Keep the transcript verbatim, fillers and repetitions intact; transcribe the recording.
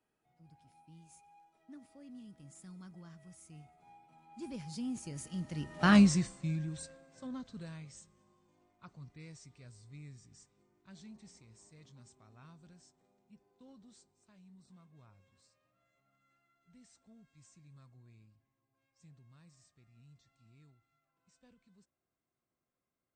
Tudo que fiz não foi minha intenção magoar você. Divergências entre pais e filhos são naturais. Acontece que, às vezes, a gente se excede nas palavras e todos saímos magoados. Desculpe se lhe magoei. Sendo mais experiente que eu, espero que você...